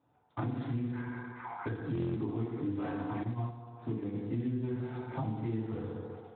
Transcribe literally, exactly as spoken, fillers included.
Anschließend ist Leo zurück in seine Heimat zu der Ilse van Vere.